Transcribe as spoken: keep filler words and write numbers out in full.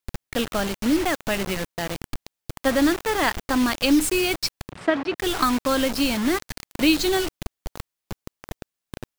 Medical ಕಾಲೇಜಿನಿಂದ ಪಡೆದಿರುತ್ತಾರೆ. ತದನಂತರ ತಮ್ಮ M C H surgical ಆಂಕಾಲಜಿಯನ್ನು regional